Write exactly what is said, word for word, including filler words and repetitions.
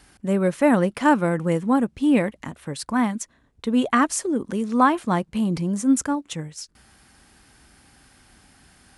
They were fairly covered with what appeared, at first glance, to be absolutely lifelike paintings and sculptures.